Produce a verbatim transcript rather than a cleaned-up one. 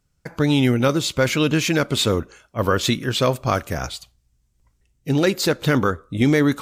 Bringing you another special edition episode of our Seat Yourself podcast. In late September, you may recall